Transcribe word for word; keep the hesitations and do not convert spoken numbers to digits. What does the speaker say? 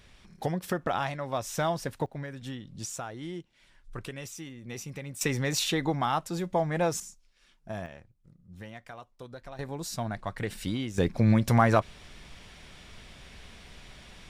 Como que foi a renovação? Você ficou com medo de, de sair? Porque nesse, nesse interino de seis meses chega o Matos e o Palmeiras é, vem aquela, toda aquela revolução, né? Com a Crefisa e com muito mais... A...